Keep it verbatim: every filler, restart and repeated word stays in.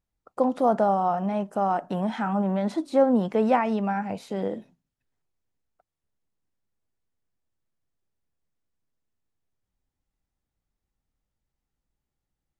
工作的那个银行里面是只有你一个亚裔吗？还是？